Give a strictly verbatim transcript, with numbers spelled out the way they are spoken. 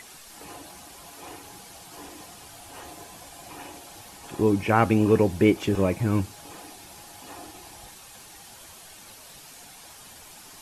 Little jobbing little bitches like him.